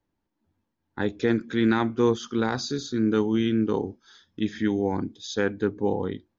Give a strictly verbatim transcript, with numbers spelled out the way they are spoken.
"I can clean up those glasses in the window if you want," said the boy.